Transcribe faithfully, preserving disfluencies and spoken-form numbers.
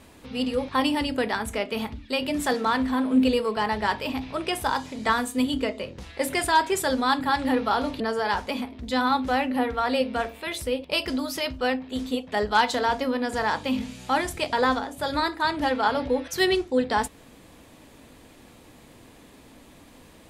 Video Honey Honey पर dance करते हैं, लेकिन सलमान खान उनके लिए वो गाना गाते हैं, उनके साथ डांस नहीं करते। इसके साथ ही सलमान खान घर वालों की नजर आते हैं, जहां पर घर वाले एक बार फिर से एक दूसरे पर तीखी तलवार चलाते हुए नजर आते हैं। और इसके अलावा सलमान खान घर वालों को स्विमिंग पूल टास्क